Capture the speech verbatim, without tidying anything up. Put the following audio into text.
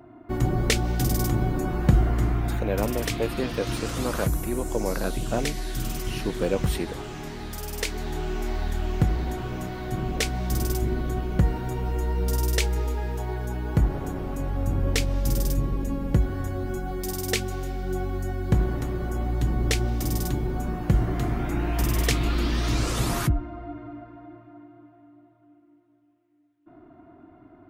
generando especies de oxígeno reactivo como el radical superóxido.